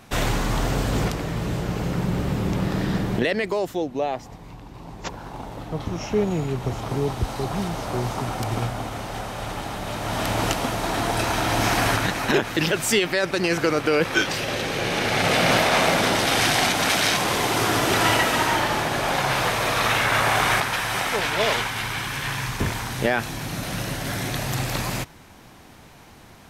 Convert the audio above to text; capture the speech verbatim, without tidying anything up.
Let me go full blast. Обрушение небоскреба, одиннадцатого сентября. Let's see if Anthony is gonna do it. Yeah.